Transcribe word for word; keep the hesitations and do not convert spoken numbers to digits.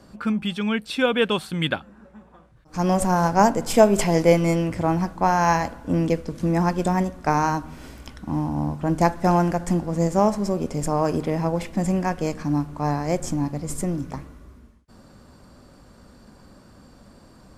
큰 비중을 취업에 뒀습니다. 간호사가 취업이 잘 되는 그런 학과인 게 또 분명하기도 하니까 어, 그런 대학병원 같은 곳에서 소속이 돼서 일을 하고 싶은 생각에 간호학과에 진학을 했습니다.